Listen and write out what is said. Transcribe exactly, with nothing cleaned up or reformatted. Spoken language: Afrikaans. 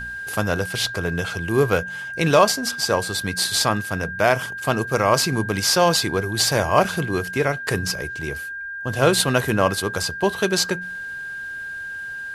van hulle verskillende gelowe. En laasens gesels ons met Susan van der Berg van Operasie Mobilisasie oor hoe sy haar geloof deur haar kuns uitleef. Onthou, Sondagjoernaal is ook as 'n potgooi beskik